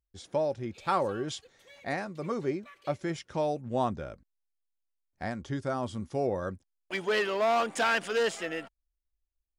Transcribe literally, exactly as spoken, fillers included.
Fawlty Towers, and the movie A Fish Called Wanda. And two thousand four. We waited a long time for this, and it